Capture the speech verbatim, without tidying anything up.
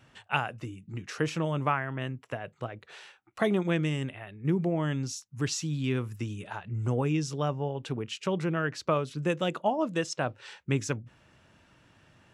uh, the nutritional environment that like pregnant women and newborns receive, the uh, noise level to which children are exposed, that like all of this stuff makes a